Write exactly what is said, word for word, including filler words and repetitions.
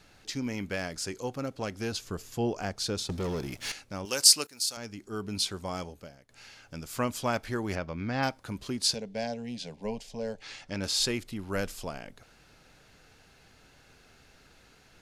Two main bags. They open up like this for full accessibility. Now let's look inside the Urban Survival bag. In the front flap here we have a map, complete set of batteries, a road flare, and a safety red flag.